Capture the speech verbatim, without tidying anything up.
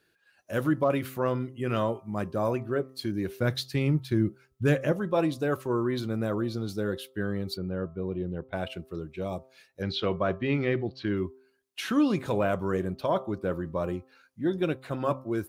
Everybody from, you know, my dolly grip to the effects team to the, everybody's there for a reason. And that reason is their experience and their ability and their passion for their job. And so by being able to truly collaborate and talk with everybody, you're going to come up with